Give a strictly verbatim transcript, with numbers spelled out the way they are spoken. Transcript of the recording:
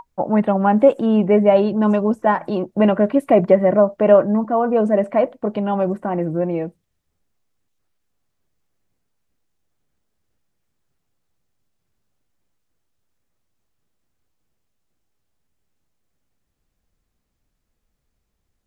muy traumante y desde ahí no me gusta, y bueno, creo que Skype ya cerró, pero nunca volví a usar Skype porque no me gustaban esos sonidos.